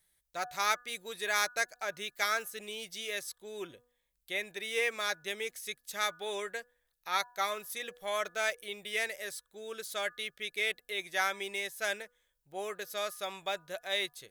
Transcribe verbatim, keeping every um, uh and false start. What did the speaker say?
तथापि गुजरातक अधिकांश निजी स्कूल, केन्द्रीय माध्यमिक शिक्षा बोर्ड आ council for the Indian school certificate examination बोर्डसँ सम्बद्ध अछि।